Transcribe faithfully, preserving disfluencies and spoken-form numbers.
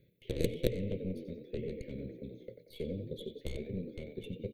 Gleiche Änderungsanträge kamen von der Fraktion der Sozialdemokratischen Partei.